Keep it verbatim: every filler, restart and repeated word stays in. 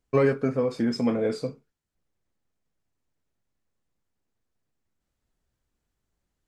No lo había pensado así, de esa manera eso.